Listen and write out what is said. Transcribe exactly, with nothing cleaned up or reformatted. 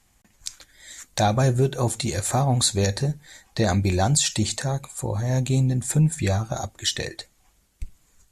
Dabei wird auf die Erfahrungswerte der am Bilanzstichtag vorhergehenden fünf Jahre abgestellt.